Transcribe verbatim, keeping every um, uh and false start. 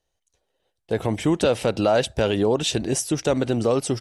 Der Computer vergleicht periodisch den Ist-Zustand mit dem Soll-Zustand.